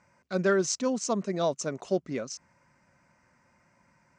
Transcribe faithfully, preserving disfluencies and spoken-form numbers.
And there is still something else in Colpius.